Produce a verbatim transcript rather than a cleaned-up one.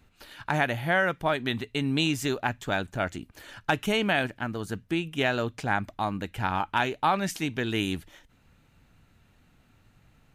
I had a hair appointment in Mizu at twelve thirty. I came out and there was a big yellow clamp on the car. I honestly believe